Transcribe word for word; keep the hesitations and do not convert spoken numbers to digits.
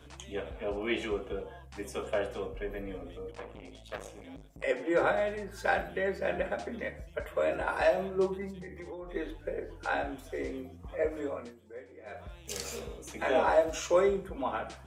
Я, я увижу это лицо каждого преданного, такие счастливые. Everywhere is sadness and happiness. But when I am looking the devotee's face, I am saying everyone is very happy. And I am showing to Maharaj.